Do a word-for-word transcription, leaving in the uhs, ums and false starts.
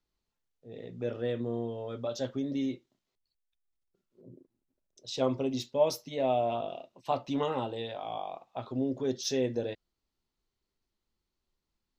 e berremo, e ba- cioè quindi siamo predisposti a, fatti male, a, a comunque cedere.